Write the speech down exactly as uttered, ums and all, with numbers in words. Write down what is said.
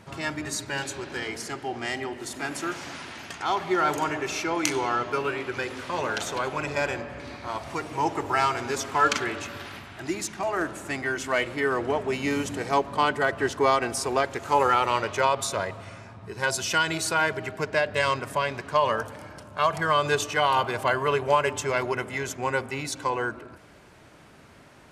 Can be dispensed with a simple manual dispenser. Out here I wanted to show you our ability to make colors, so I went ahead and uh, put Mocha Brown in this cartridge. And these colored fingers right here are what we use to help contractors go out and select a color out on a job site. It has a shiny side, but you put that down to find the color. Out here on this job, if I really wanted to, I would have used one of these colored